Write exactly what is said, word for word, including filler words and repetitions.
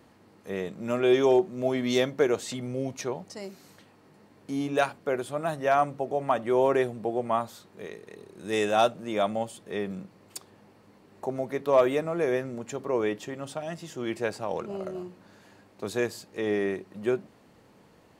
eh, no le digo muy bien, pero sí mucho. Sí. Y las personas ya un poco mayores, un poco más eh, de edad, digamos, eh, como que todavía no le ven mucho provecho y no saben si subirse a esa ola, mm. ¿verdad? Entonces, eh, yo